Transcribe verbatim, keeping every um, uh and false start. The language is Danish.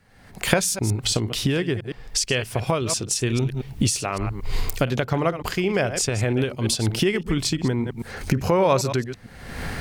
Kristen som kirke skal forholde sig til islam. Og det der kommer nok primært til at handle om sådan kirkepolitik, men vi prøver også at dykke